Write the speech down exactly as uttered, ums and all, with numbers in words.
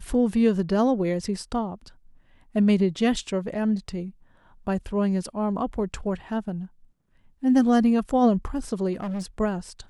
full view of the Delawares, he stopped, and made a gesture of amity by throwing his arm upward toward heaven, and then letting it fall impressively on his breast.